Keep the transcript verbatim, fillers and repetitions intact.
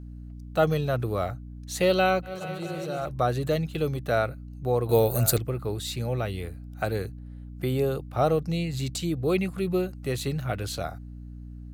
तामिलनाडुआ से लाख थामजि रोजा बाजिदाइन किल'मिटार बर्ग ओनसोलफोरखौ सिङाव लायो आरो बेयो भारतनि जिथि बयनिख्रुइबो देरसिन हादोरसा।